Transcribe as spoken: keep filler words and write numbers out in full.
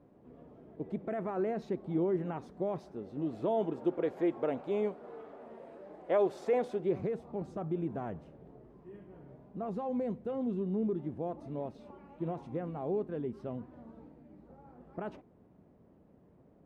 O que prevalece aqui hoje nas costas, nos ombros do prefeito Branquinho, é o senso de responsabilidade. Nós aumentamos o número de votos nossos, que nós tivemos na outra eleição. Praticamente